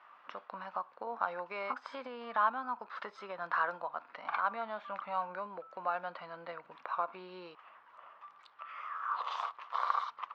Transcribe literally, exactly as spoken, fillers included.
조금 해갖고 아 요게 확실히 라면하고 부대찌개는 다른 것 같아. 라면이었으면 그냥 면 먹고 말면 되는데 요거 밥이